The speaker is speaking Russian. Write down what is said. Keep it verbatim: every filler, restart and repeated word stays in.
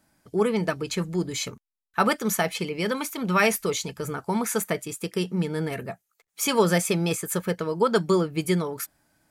уровень добычи в будущем. Об этом сообщили «Ведомостям» два источника, знакомых со статистикой Минэнерго. Всего за семь месяцев этого года было введено в эксплуатацию